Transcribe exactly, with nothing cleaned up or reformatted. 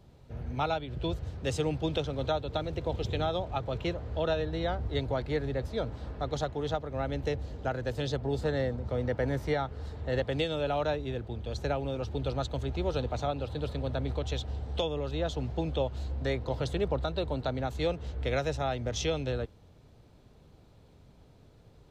Mala virtud de ser un punto que se encontraba totalmente congestionado a cualquier hora del día y en cualquier dirección. Una cosa curiosa porque normalmente las retenciones se producen en, con independencia, eh, dependiendo de la hora y del punto. Este era uno de los puntos más conflictivos, donde pasaban doscientos cincuenta mil coches todos los días, un punto de congestión y por tanto de contaminación que gracias a la inversión de la